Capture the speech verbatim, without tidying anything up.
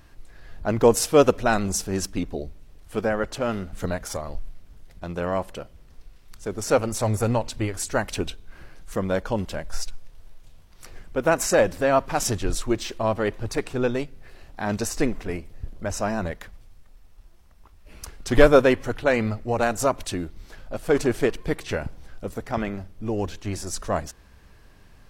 and God's further plans for his people, for their return from exile and thereafter. So the servant songs are not to be extracted from their context. But that said, they are passages which are very particularly and distinctly messianic. Together they proclaim what adds up to a photo-fit picture of the coming Lord Jesus Christ.